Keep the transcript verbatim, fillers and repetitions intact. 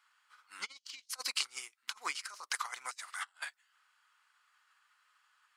人気行った時に多分生き方って変わりますよね。はい。